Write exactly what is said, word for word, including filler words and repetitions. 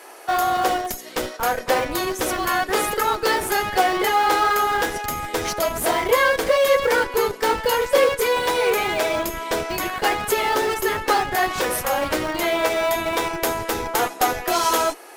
Организм надо строго закалять, чтоб зарядка и прогулка каждый день. Ты хотел узнать подальше свою лень, а пока